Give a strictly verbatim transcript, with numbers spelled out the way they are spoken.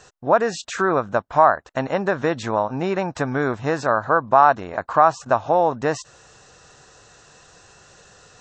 What is true of the part, an individual needing to move his or her body across the whole distance